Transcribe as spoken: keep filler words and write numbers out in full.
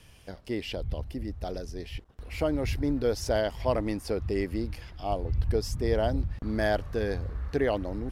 Késett a kivitelezés. Sajnos mindössze harmincöt évig állott köztéren, mert Trianon